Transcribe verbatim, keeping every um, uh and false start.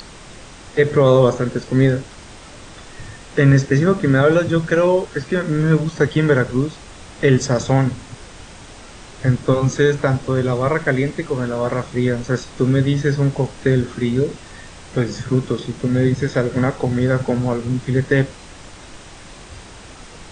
He probado bastantes comidas. En específico que me hablas, yo creo, es que a mí me gusta aquí en Veracruz el sazón. Entonces, tanto de la barra caliente como de la barra fría. O sea, si tú me dices un cóctel frío, pues disfruto. Si tú me dices alguna comida como algún filete